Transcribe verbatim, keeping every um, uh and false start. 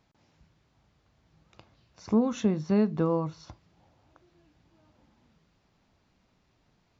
слушать зе дорс